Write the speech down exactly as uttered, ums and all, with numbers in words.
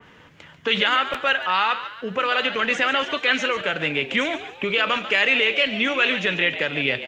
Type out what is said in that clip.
तो यहां पर आप ऊपर वाला जो सत्ताईस है उसको कैंसिल आउट कर देंगे। क्यों? क्योंकि अब हम कैरी लेके न्यू वैल्यू जनरेट कर ली है।